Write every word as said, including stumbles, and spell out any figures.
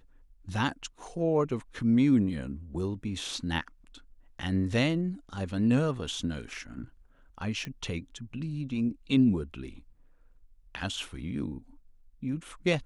that cord of communion will be snapped, and then I've a nervous notion I should take to bleeding inwardly. As for you, you'd forget